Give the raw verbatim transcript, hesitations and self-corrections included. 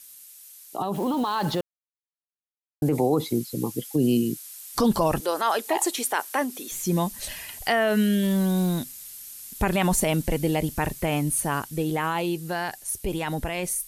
un omaggio, le voci, insomma, per cui concordo. No, il pezzo ci sta tantissimo. Um, parliamo sempre della ripartenza dei live, speriamo presto.